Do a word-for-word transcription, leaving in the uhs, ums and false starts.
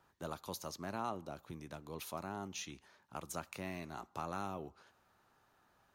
della Costa Smeralda, quindi da Golfo Aranci, Arzachena, Palau.